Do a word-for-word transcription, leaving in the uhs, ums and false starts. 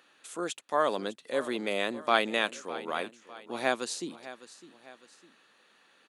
First Parliament, every man by natural right will have a seat.